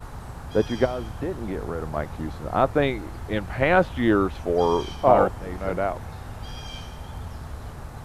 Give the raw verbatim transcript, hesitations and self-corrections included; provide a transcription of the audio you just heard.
that you guys didn't get rid of Mike Houston. I think in past years for Fire oh, Nation, no doubt.